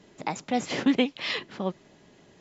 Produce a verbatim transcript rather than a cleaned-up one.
express feeling for